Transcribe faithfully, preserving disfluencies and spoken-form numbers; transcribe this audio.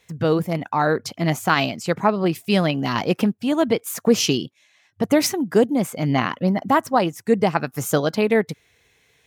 both an art and a science. You're probably feeling that. It can feel a bit squishy, but there's some goodness in that. I mean, that's why it's good to have a facilitator to